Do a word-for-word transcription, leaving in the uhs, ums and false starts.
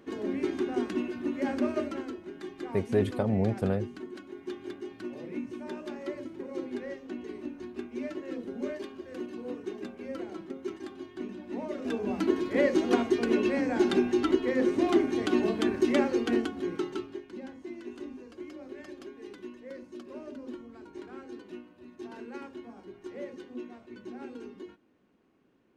Tem que se dedicar muito, né?